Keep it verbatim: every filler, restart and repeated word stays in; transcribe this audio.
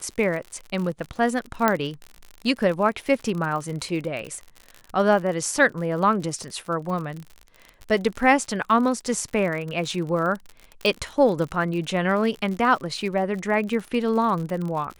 spirits, and with a pleasant party, you could have walked fifty miles in two days, although that is certainly a long distance for a woman. But depressed and almost despairing as you were, it told upon you generally, and doubtless you rather dragged your feet along than walked.